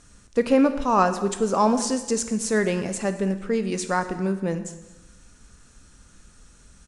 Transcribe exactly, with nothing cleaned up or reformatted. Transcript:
There came a pause which was almost as disconcerting as had been the previous rapid movements.